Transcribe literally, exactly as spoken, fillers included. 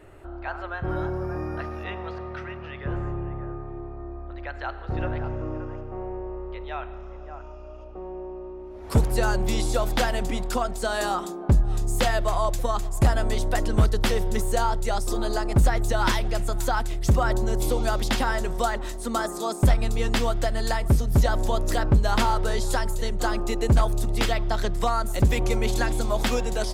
Ganz am Ende sagst du irgendwas Cringiges und die ganze Atmos wieder weg. Genial. Guck dir an, wie ich auf deinem Beat konter, ja. Selber Opfer, es keiner mich betteln wollte, trifft mich sehr hart. Ja, so eine lange Zeit, ja, ein ganzer Tag. Gespaltene Zunge, hab ich keine Wein. Zum Halsrost hängen mir nur deine Lines. Und ja, vor Treppen, da habe ich Angst. Nehm dank dir den Aufzug direkt nach Advance. Entwickle mich langsam, auch würde das